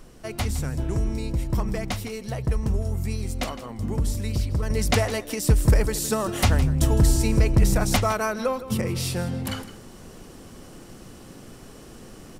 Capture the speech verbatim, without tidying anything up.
Like it's a new me, comeback kid like the movies. Dog, I'm Bruce Lee, she run this back like it's her favorite song. I ain't two C, make this our start our location.